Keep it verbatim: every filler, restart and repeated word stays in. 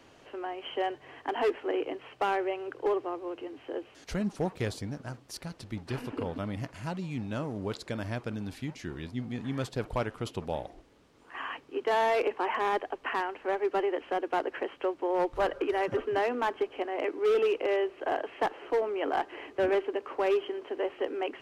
information and hopefully inspiring all of our audiences. Trend forecasting, that, that's got to be difficult. I mean, h- how do you know what's going to happen in the future? You, you must have quite a crystal ball. You know, if I had a pound for everybody that said about the crystal ball, but, you know, there's no magic in it. It really is a set formula. There is an equation to this. It makes